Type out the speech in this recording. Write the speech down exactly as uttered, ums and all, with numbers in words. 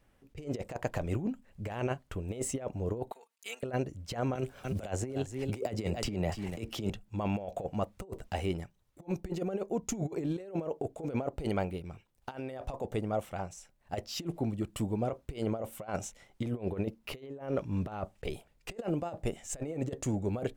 Pinje kaka Cameroon, Ghana, Tunisia, Morocco, England, German, Brazil gi Argentina e kind mamoko mathoth ahinya. Kuom pinje mane otugo e lero mar okombe mar piny mangima, an ne apako piny mar France. Achiel kuom jotugo mar piny mar France iluongo ni Kylian Mbappe. Kylian Mbappe sani en jatugo mar